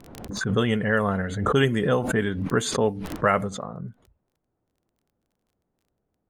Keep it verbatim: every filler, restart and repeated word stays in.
civilian airliners, including the ill-fated Bristol Bravazon.